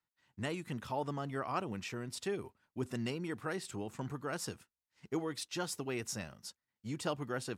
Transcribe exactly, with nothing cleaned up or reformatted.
Now you can call them on your auto insurance too with the Name Your Price tool from Progressive. It works just the way it sounds. You tell Progressive